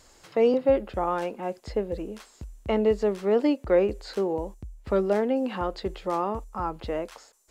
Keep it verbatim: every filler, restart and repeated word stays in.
favorite drawing activities and is a really great tool for learning how to draw objects